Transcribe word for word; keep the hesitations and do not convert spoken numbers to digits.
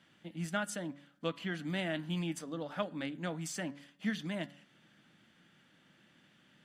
He's not saying, look, here's man, he needs a little helpmate. No, he's saying, here's man.